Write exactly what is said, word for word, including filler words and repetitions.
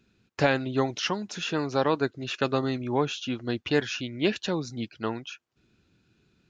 "Ten jątrzący się zarodek nieświadomej miłości w mej piersi nie chciał zniknąć."